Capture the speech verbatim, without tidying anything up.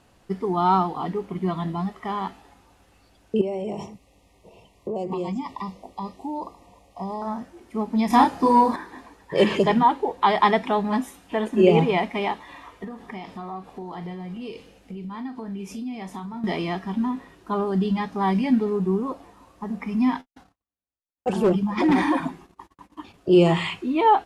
Itu wow, aduh perjuangan banget Kak. Iya ya, luar biasa. Makanya aku aku eh, cuma punya satu. Karena aku a- ada trauma tersendiri Iya, ya, kayak aduh kayak kalau aku ada lagi gimana kondisinya ya, sama nggak ya, karena kalau diingat lagi yang dulu-dulu aduh kayaknya eh, perjuangan gimana. banget. Iya, Iya,